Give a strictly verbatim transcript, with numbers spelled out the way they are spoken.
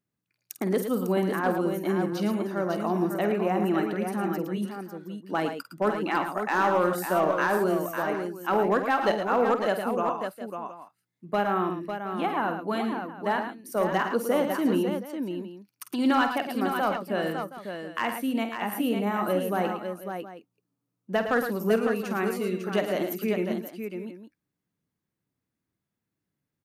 And this was when I was in the gym with her like almost every day. I mean like three times a week, like working out for hours. So I was like, I would work out that, I would work that food off. But um, yeah, when that, so that was said to me, you know, I kept it to myself because I see I see it now as like that person was literally trying to project that insecurity in me.